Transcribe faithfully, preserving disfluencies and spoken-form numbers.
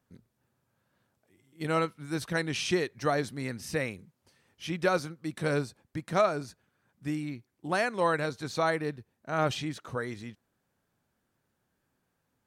You know, this kind of shit drives me insane. She doesn't because because the landlord has decided, oh, she's crazy.